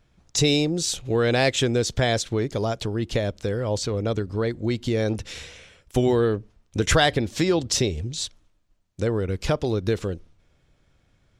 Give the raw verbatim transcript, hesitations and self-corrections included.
teams were in action this past week. A lot to recap there. Also another great weekend for the track and field teams. They were at a couple of different